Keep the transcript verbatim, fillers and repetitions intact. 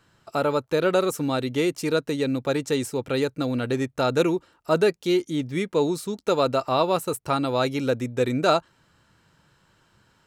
ಅರವತ್ತೆರಡರ ಸುಮಾರಿಗೆ ಚಿರತೆಯನ್ನು ಪರಿಚಯಿಸುವ ಪ್ರಯತ್ನವು ನಡೆದಿತ್ತಾದರೂ ಅದಕ್ಕೆ ಈ ದ್ವೀಪವು ಸೂಕ್ತವಾದ ಆವಾಸಸ್ಥಾನವಾಗಿಲ್ಲದಿದ್ದರಿಂದ